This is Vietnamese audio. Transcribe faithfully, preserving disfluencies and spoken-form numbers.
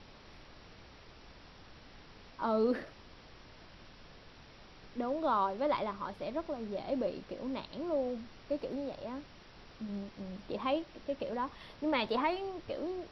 Ừ, đúng rồi, với lại là họ sẽ rất là dễ bị kiểu nản luôn, cái kiểu như vậy á. Ừ, ừ, chị thấy cái kiểu đó, nhưng mà chị thấy kiểu